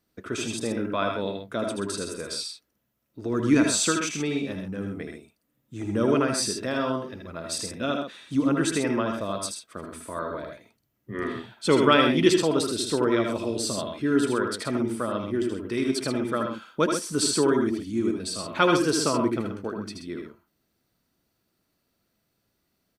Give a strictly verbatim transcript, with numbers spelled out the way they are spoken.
The Christian Standard Bible, God's Word says this: Lord, you have searched me and known me. You know when I sit down and when I stand up. You understand my thoughts from far away. Mm. So, Ryan, you just told us the story of the whole psalm. Here's where it's coming from. Here's where David's coming from. What's the story with you in this psalm? How has this psalm become important to you?